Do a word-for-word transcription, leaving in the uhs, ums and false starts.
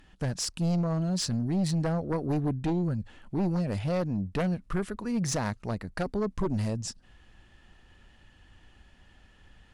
that scheme on us and reasoned out what we would do, and we went ahead and done it perfectly exact like a couple of puddin' heads.